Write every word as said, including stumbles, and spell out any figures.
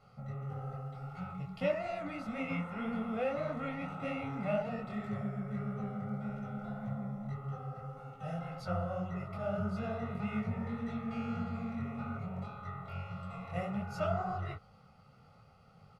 It carries me through everything I do, and it's all because of you, and it's all because